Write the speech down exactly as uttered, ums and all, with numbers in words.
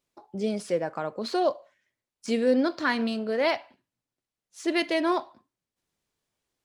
人生だからこそ、自分のタイミングで全ての